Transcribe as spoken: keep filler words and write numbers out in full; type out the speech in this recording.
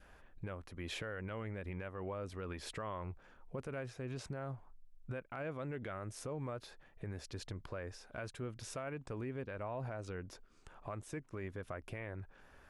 No, to be sure, knowing that he never was really strong, what did I say just now? That I have undergone so much in this distant place as to have decided to leave it at all hazards, on sick leave if I can,